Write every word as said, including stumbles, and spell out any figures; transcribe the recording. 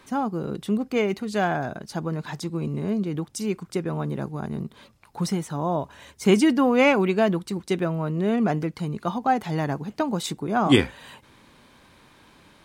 그 중국계 투자 자본을 가지고 있는 이제 녹지국제병원이라고 하는 곳에서 제주도에 우리가 녹지국제병원을 만들 테니까 허가해 달라라고 했던 것이고요. 예.